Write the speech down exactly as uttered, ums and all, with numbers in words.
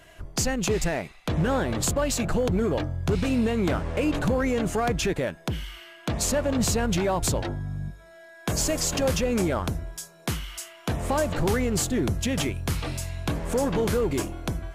Sanjitang. nine. Spicy cold noodle. Babin Naengmyeon. eight. Korean fried chicken. seven. Samgyeopsal. six. Jjajangmyeon. five. Korean stew. Jjigae. four. Bulgogi.